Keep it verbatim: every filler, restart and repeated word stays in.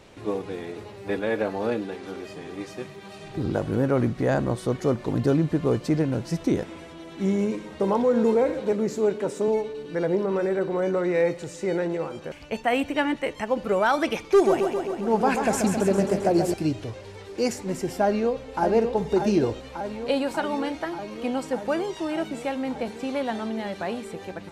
De, de la era moderna, creo que se dice. La primera Olimpiada, nosotros, el Comité Olímpico de Chile no existía. Y tomamos el lugar de Luis Subercaseaux de la misma manera como él lo había hecho cien años antes. Estadísticamente está comprobado de que estuvo ahí. No basta simplemente estar inscrito, es necesario haber competido. Ellos argumentan que no se puede incluir oficialmente a Chile en la nómina de países que participan.